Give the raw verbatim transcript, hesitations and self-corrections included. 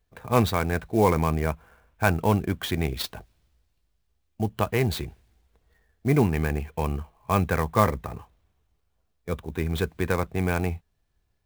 ansainneet kuoleman ja hän on yksi niistä. Mutta ensin, minun nimeni on Antero Kartano. Jotkut ihmiset pitävät nimeäni